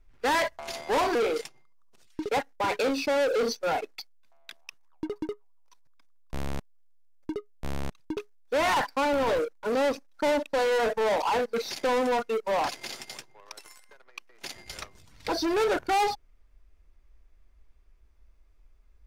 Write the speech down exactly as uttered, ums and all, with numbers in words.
That woman! Yep, my intro is right. Yeah, finally! Another pro player role. I have the stone lucky block. That's another cross.